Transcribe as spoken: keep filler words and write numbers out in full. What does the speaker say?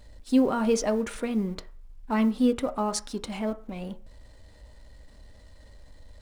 You are his old friend. I am here to ask you to help me."